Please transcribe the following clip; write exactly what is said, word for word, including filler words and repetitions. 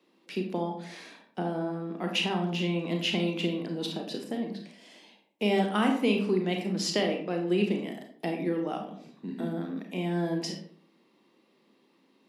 people um, are challenging and changing and those types of things. And I think we make a mistake by leaving it at your level. Mm-hmm. Um, and